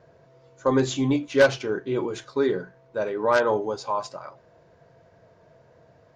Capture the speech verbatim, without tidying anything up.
From its unique gesture, it was clear that a rhino was hostile.